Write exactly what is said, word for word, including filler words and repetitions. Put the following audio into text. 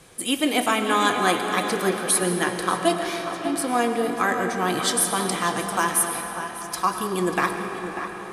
Even if I'm not like actively pursuing that topic, sometimes when I'm doing art or drawing, it's just fun to have a class talking in the back